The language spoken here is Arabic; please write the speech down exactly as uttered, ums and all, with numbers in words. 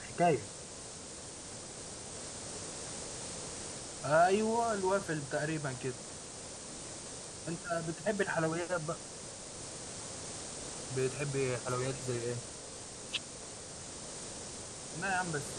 حكايه. ايوه الوافل تقريبا كده. انت بتحب الحلويات بقى؟ بتحب حلويات زي ايه؟ لا يا عم بس